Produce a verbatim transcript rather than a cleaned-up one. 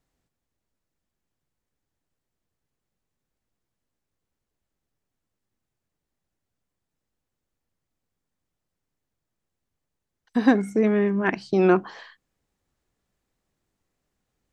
Sí, me imagino.